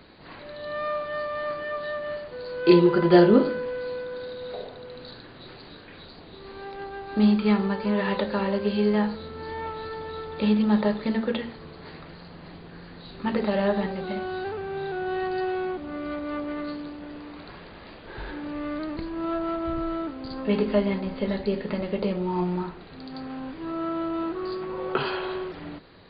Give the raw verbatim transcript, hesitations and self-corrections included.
ඒ මොකද දරුවෝ? මේටි අම්මගෙන් රහට කාලා ගිහිල්ලා එහෙදි මතක් වෙනකොට මට දරා ගන්න බෑ. වැඩි කලින් ඉස්සෙල්ලා අපි එක තැනකට එමු අම්මා.